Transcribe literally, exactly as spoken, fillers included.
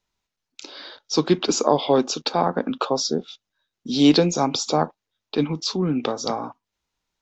So gibt es auch heutzutage in Kossiw jeden Samstag den Huzulen-Basar.